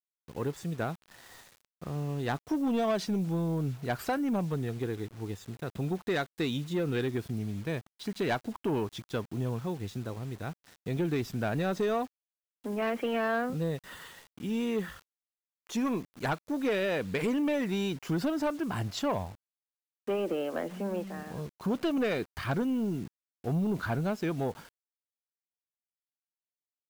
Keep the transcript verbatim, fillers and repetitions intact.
어렵습니다. 어, 약국 운영하시는 분, 약사님 한번 연결해 보겠습니다. 동국대 약대 이지연 외래 교수님인데 실제 약국도 직접 운영을 하고 계신다고 합니다. 연결되어 있습니다. 안녕하세요. 안녕하세요. 네, 이 지금 약국에 매일매일 이 줄 서는 사람들 많죠? 네, 네, 많습니다. 어, 그것 때문에 다른 업무는 가능하세요? 뭐